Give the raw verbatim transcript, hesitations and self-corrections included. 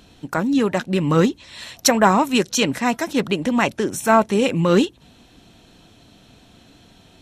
có nhiều đặc điểm mới, trong đó việc triển khai các hiệp định thương mại tự do thế hệ mới